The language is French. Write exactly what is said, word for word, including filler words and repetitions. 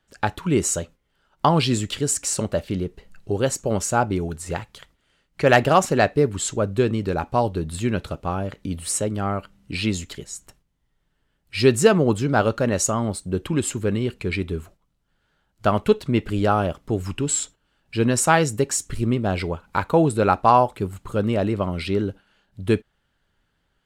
À tous les saints, en Jésus-Christ qui sont à Philippe, aux responsables et aux diacres, que la grâce et la paix vous soient données de la part de Dieu notre Père et du Seigneur Jésus-Christ. Je dis à mon Dieu ma reconnaissance de tout le souvenir que j'ai de vous. Dans toutes mes prières pour vous tous, je ne cesse d'exprimer ma joie à cause de la part que vous prenez à l'Évangile depuis